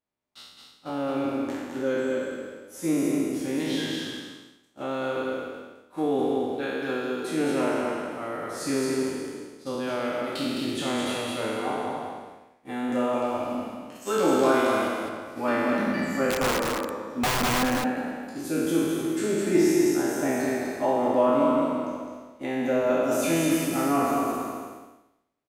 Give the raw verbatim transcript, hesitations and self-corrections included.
um, the scene finishes. Uh, cool. The, the tuners are, are sealed, so they are they keep, keep trying to change very well. And uh, it's a little white, white fret man. It's a two, two pieces I painted all over the body, and uh, the strings are not